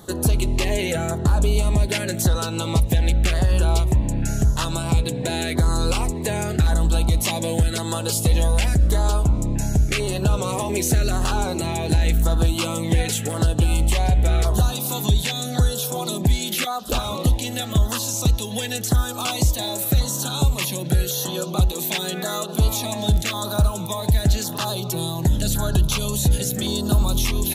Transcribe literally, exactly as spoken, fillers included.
Take a day off. I be on my grind until I know my family paid off. I'ma have the bag on lockdown. I don't play guitar, but when I'm on the stage I rock out. Me and all my homies hella high now. Life of a young rich wanna be dropout. Life of a young rich wanna be dropout. Looking at my wrist, it's like the wintertime iced out. FaceTime with your bitch, she about to find out. Bitch, I'm a dog, I don't bark, I just bite down. That's where the juice, it's me and all my troops.